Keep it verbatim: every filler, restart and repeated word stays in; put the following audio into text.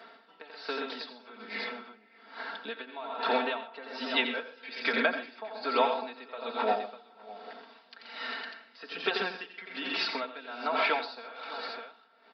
personnes qui sont venues. L'événement a tourné en quasi-émeute, puisque même les forces de l'ordre n'étaient pas au courant. C'est une personnalité publique, ce qu'on appelle un influenceur,